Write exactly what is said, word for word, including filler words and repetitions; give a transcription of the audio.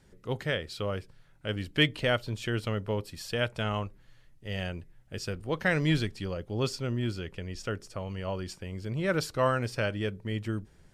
Okay, so I, I have these big captain chairs on my boats. He sat down, and I said, what kind of music do you like? Well, listen to music. And he starts telling me all these things. And he had a scar on his head. He had major